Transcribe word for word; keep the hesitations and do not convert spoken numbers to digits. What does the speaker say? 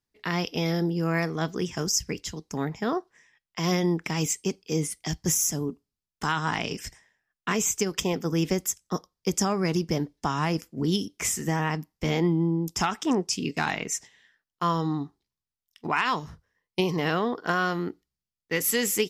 I am your lovely host, Rachel Thornhill. And guys, it is episode five. I still can't believe it's it's already been five weeks that I've been talking to you guys. Um, wow, you know, um, this is a